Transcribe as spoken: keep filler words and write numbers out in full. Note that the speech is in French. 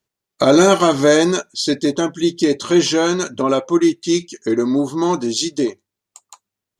Alain Ravenne s'était impliqué très jeune dans la politique et le mouvement des idées.